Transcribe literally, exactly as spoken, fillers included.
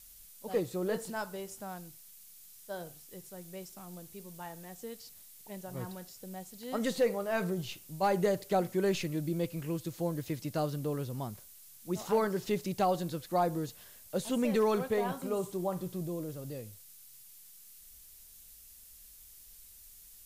Okay, like, so let's... It's not based on subs. It's like based on when people buy a message. Depends on right. how much the message is. I'm just saying, on average, by that calculation, you'd be making close to four hundred fifty thousand dollars a month. With no, four hundred fifty thousand subscribers, assuming they're all paying close to one to two dollars a day.